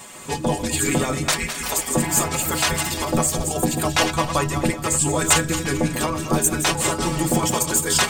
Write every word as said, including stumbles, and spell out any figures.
Und noch nicht Realität, was du viel sagst, ich verstehe dich, mach das, worauf ich grad Bock hab. Bei dir klingt das so, als hätte ich den Migranten als einen Rucksack und du voll Spaß bist, der Schick.